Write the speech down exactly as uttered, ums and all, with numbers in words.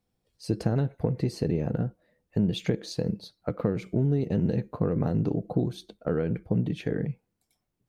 Setanas ponticeriana, in the strict sense, occurs only in the Coromandel Coast around Pondicherry.